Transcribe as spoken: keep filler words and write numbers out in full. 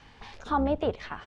คอมไม่ติดค่ะ